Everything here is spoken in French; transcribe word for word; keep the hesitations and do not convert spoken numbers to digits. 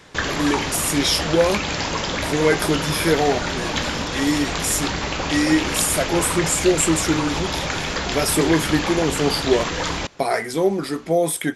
Mais ces choix vont être différents. Et, et sa construction sociologique va se refléter dans son choix. Par exemple, je pense que